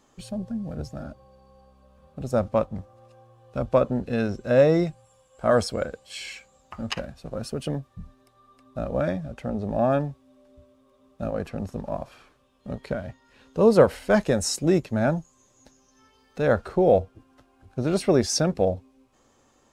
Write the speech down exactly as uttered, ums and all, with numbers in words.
or something? What is that? What is that button? That button is a power switch. Okay, so if I switch them that way, that turns them on. That way turns them off. Okay. Those are feckin' sleek, man. They are cool. Because they're just really simple.